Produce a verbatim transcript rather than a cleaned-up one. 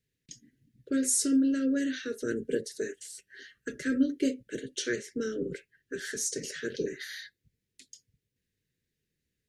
Gwelsom lawer hafan brydferth ac aml gip ar y traeth mawr a Chastell Harlech.